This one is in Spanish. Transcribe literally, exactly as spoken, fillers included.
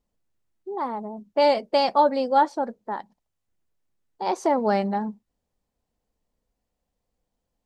Claro, te, te obligó a soltar. Ese es bueno.